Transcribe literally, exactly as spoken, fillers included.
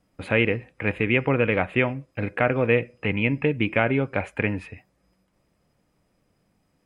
En Buenos Aires recibía por delegación el cargo de teniente vicario castrense.